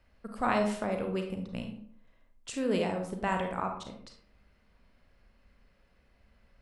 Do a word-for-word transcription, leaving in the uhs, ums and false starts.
Her cry of fright awakened me. Truly, I was a battered object.